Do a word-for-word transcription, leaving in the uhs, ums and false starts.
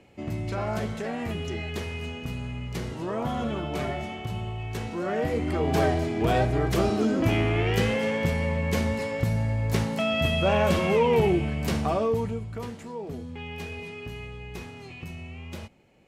Titanic, runaway, breakaway, weather balloon that woke out of control.